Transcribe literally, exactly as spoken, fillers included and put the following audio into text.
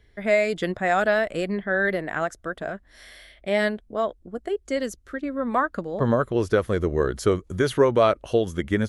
Hey, Jin Payada, Aiden Hurd, and Alex Berta. And, well, what they did is pretty remarkable. Remarkable is definitely the word. So this robot holds the Guinness